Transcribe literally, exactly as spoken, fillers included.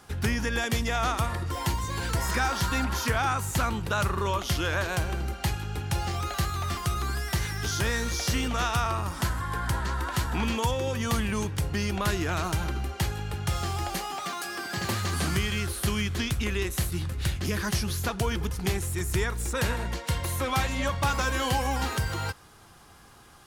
Ты для меня с каждым часом дороже. Женщина, мною любимая. В мире суеты и лести я хочу с тобой быть вместе. Сердце свое подарю.